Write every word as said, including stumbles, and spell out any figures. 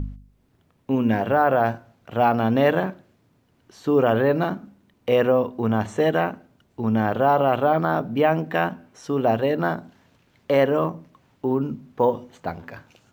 Una rara rananera, su rarena, ero una cera, una rara rana bianca, sulla rena, ero un po' stanca.